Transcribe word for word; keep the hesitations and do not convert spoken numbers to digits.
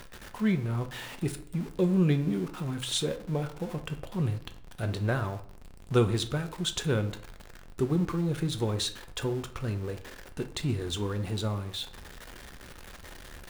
Green now, if you only knew how I've set my heart upon it. And now, though his back was turned, the whimpering of his voice told plainly that tears were in his eyes.